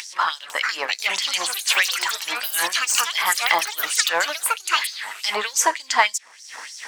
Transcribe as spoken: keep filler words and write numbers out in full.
part of the ear. It contains three tiny bones, the hammer and Lister, and it also contains